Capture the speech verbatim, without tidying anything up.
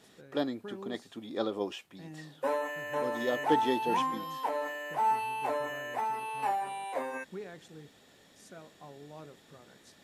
planning to connect it to the L F O speed or the arpeggiator speed. We actually sell a lot of products.